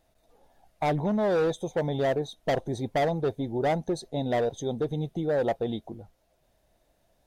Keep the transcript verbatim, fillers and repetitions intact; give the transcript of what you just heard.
Algunos de estos familiares participaron de figurantes en la versión definitiva de la película.